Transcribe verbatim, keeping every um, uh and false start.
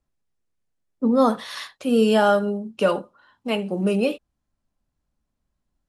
Đúng rồi. Thì, ờm, kiểu, ngành của mình ấy